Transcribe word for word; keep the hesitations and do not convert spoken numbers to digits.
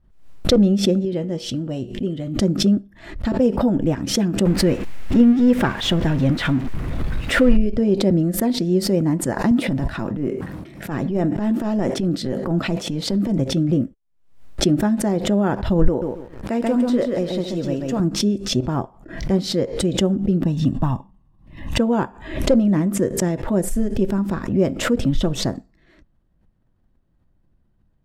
这名嫌疑人的行为令人震惊，他被控两项重罪，应依法受到严惩。出于对这名三十一岁男子安全的考虑，法院颁发了禁止公开其身份的禁令。警方在周二透露，该装置被设计为撞击即爆，但是最终并未引爆。周二，这名男子在珀斯地方法院出庭受审。